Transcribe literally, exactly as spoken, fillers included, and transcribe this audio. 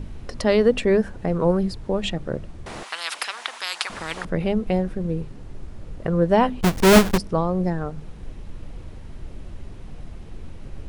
To tell you the truth, I am only his poor shepherd, and I have come to beg your pardon for him and for me. And with that he threw off his long gown.